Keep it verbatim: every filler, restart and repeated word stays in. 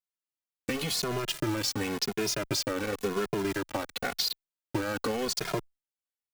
Thank you so much for listening to this episode of the Ripple Leader podcast, where our goal is to help